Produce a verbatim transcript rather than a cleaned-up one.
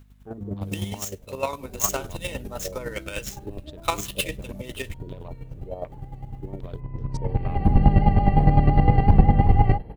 These, along with the satiny and muscular rivers, constitute the major